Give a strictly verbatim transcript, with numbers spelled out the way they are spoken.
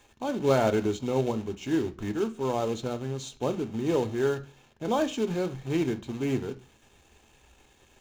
I'm glad it is no one but you, Peter, for I was having a splendid meal here, and I should have hated to leave it."